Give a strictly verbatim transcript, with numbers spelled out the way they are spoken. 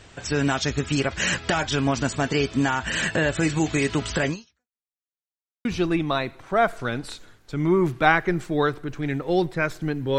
наших эфиров. Также можно смотреть на э, Facebook и YouTube странице. Usually my preference to move back and forth between an Old Testament book